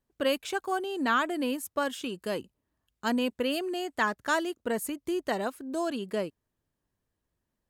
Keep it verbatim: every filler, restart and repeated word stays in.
પ્રેક્ષકોની નાડને સ્પર્શી ગઈ, અને પ્રેમને તાત્કાલિક પ્રસિદ્ધિ તરફ દોરી ગઈ.